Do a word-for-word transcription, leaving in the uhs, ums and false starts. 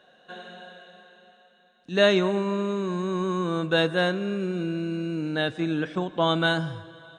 لينبذن في الحطمة